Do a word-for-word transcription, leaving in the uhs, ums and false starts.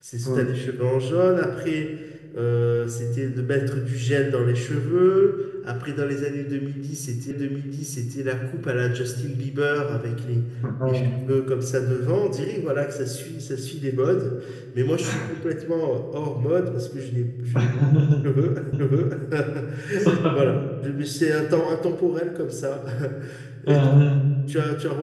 C'est si t'as Ouais. des cheveux en jaune. Après, euh, c'était de mettre du gel dans les cheveux. Après, dans les années deux mille dix, c'était deux mille dix, c'était la coupe à la Justin Bieber avec les, les Ouais. cheveux comme ça devant. On dirait voilà, que ça suit, ça suit des modes. Mais moi, je suis complètement hors mode parce que je n'ai je n'ai plus de cheveux. cheveux. Voilà. Je- mais C'est inten- intemporel comme ça. Et toi, Euh, tu as, tu as